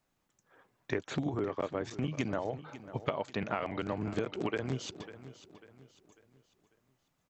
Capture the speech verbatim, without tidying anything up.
Der Zuhörer weiß nie genau, ob er auf den Arm genommen wird oder nicht.